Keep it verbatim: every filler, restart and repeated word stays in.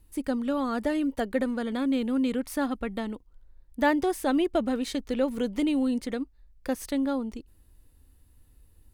పారదర్శకంలో ఆదాయం తగ్గడం వలన నేను నిరుత్సాహపడ్డాను, దాంతో సమీప భవిష్యత్తులో వృద్ధిని ఊహించడం కష్టంగా ఉంది.